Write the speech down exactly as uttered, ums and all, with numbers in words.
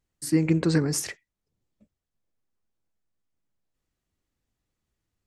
Estoy en quinto semestre.